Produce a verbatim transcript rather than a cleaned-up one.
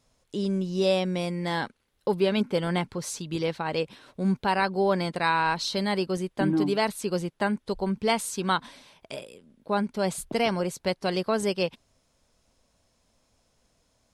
in Yemen ovviamente non è possibile fare un paragone tra scenari così tanto no. diversi, così tanto complessi, ma eh, quanto è estremo rispetto alle cose che